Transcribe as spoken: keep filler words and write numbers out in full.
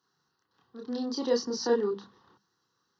Вот мне интересно салют